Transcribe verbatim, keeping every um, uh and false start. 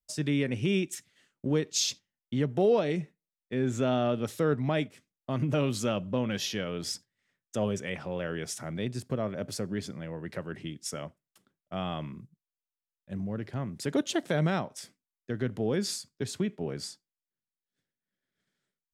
and heat, which your boy is uh, the third mic on those uh, bonus shows. It's always a hilarious time. They just put out an episode recently where we covered Heat. So, um, and more to come. So go check them out. They're good boys. They're sweet boys.